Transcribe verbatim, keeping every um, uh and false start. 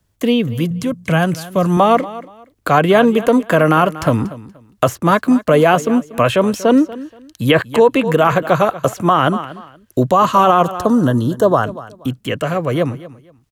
त्रि विद्युत् ट्रान्स्फार्मर् कार्यान्वितं करणार्थम् अस्माकं प्रयासं प्रशंसन् यः कोऽपि ग्राहकः अस्मान् उपाहारार्थं न नीतवान् इत्यतः वयं